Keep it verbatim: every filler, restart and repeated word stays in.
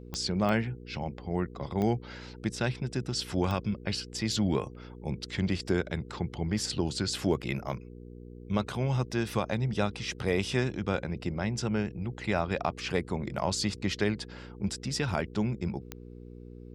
National Jean-Paul Garot bezeichnete das Vorhaben als Zäsur und kündigte ein kompromissloses Vorgehen an. Macron hatte vor einem Jahr Gespräche über eine gemeinsame nukleare Abschreckung in Aussicht gestellt und diese Haltung im